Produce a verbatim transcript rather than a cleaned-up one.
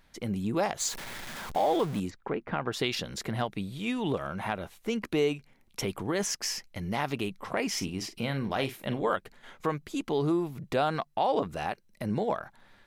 in the U S. All of these great conversations can help you learn how to think big, take risks, and navigate crises in life and work from people who've done all of that and more.